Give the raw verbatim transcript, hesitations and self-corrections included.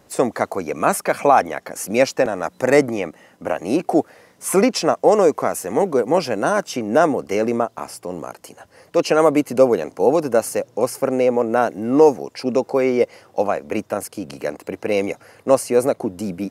Kako je maska hladnjaka smještena na prednjem braniku, slična onoj koja se može naći na modelima Aston Martina. To će nama biti dovoljan povod da se osvrnemo na novo čudo koje je ovaj britanski gigant pripremio. Nosi oznaku D B